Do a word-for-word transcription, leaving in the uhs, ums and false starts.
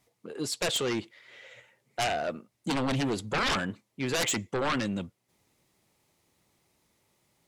especially, um, you know, when he was born, he was actually born in the